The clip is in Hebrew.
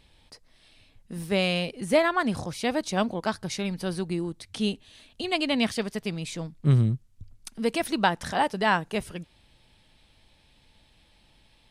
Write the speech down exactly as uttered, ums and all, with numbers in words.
וזה למה אני חושבת שהיום כל כך קשה למצוא זוגיות. כי אם נגיד אני עכשיו יצאתי מישהו, וכיף לי בהתחלה, אתה יודע, כיף רגע.